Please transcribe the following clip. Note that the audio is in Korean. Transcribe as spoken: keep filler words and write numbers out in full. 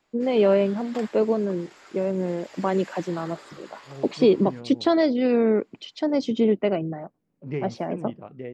국내 여행 한 번 빼고는 여행을 많이 가진 않았습니다. 어 혹시 막 그렇군요. 추천해 줄 추천해 주실 때가 있나요? 네 아시아에서? 있습니다. 네